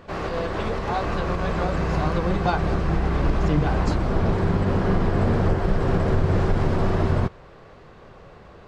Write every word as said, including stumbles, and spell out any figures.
A few accelerometers on the way back. See that.